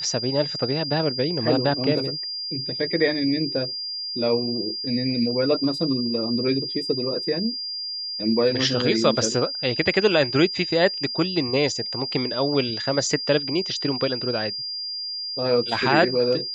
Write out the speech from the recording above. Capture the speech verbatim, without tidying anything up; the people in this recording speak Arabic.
سبعين ألف طبيعي هتبيعها بأربعين، أمال حلو. هتبيعها اه انت بكام يعني؟ فاكر انت فاكر يعني ان انت لو ان إن الموبايلات مثلا الاندرويد رخيصه دلوقتي يعني، يعني موبايل مش مثلا زي رخيصة، مش بس عارف. هي كده كده الأندرويد فيه فئات لكل الناس. أنت ممكن من أول خمس ست آلاف جنيه تشتري موبايل أندرويد عادي، اه تشتري ايه لحد بقى ده؟